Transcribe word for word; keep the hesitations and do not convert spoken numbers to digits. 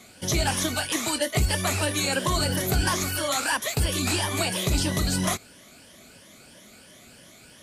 Вчора, вжива і буде, так тепер повір. Вулиця, це наша сила, рап, це і є ми. І ще будеш про...